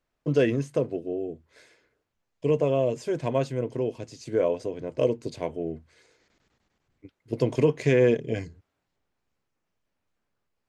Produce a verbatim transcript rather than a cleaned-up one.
혼자 인스타 보고 그러다가 술 다 마시면 그러고 같이 집에 와서 그냥 따로 또 자고 보통 그렇게 예.